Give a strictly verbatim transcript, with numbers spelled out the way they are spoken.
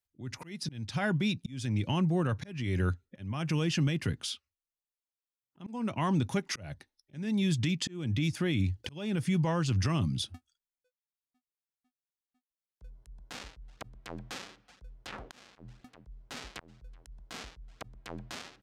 which creates an entire beat using the onboard arpeggiator and modulation matrix. I'm going to arm the quick track and then use D two and D three to lay in a few bars of drums.